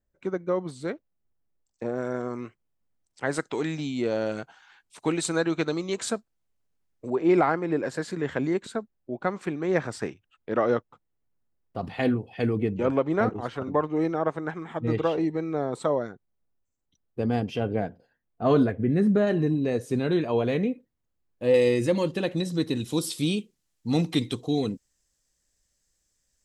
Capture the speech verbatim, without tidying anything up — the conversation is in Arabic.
كده تجاوب ازاي؟ آم، عايزك تقول لي آه، في كل سيناريو كده مين يكسب، وايه العامل الاساسي اللي يخليه يكسب، وكم في المية خسائر. ايه رأيك؟ طب حلو، حلو جدا. يلا بينا، حلو عشان السؤال ده. برضو ايه نعرف ان احنا نحدد ماشي. رأي بينا سوا يعني. تمام شغال. اقول لك بالنسبه للسيناريو الاولاني، آه زي ما قلت لك نسبه الفوز فيه ممكن تكون